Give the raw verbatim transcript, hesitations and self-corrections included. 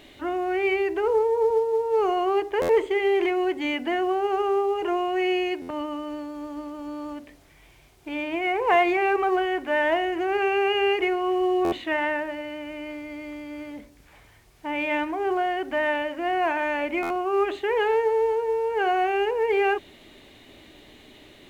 Пройдуть ще люди двору йдуть, я їм лида горюша, а я молода горюша.